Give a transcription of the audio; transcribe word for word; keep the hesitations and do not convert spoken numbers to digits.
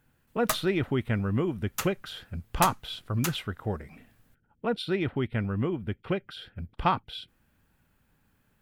Let's see if we can remove the clicks and pops from this recording. Let's see if we can remove the clicks and pops.